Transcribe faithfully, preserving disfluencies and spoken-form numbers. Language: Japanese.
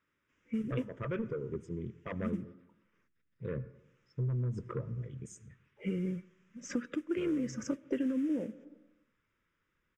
なんか食べると別に甘い、うん、ええ、そんなまずくはないですね。へえ。ソフトクリームに刺さってるのも